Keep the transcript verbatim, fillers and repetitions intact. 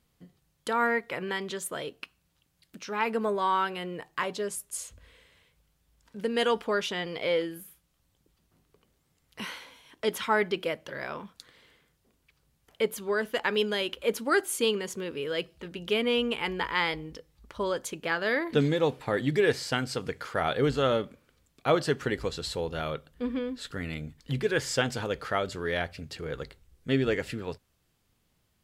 dark and then just like drag them along. And I just, the middle portion is, it's hard to get through. It's worth it. I mean, like, it's worth seeing this movie. Like, the beginning and the end pull it together. The middle part, you get a sense of the crowd. It was a, I would say, pretty close to sold out mm-hmm. screening. You get a sense of how the crowds are reacting to it. Like, maybe like a few people